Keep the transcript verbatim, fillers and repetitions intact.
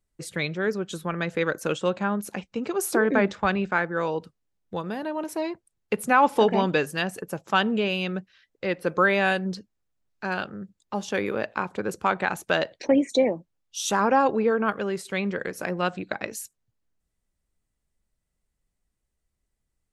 Strangers, which is one of my favorite social accounts. I think it was started mm. by a twenty-five year old woman. I want to say it's now a full-blown okay. business. It's a fun game. It's a brand. Um, I'll show you it after this podcast, but please do. Shout out. We are not really strangers. I love you guys.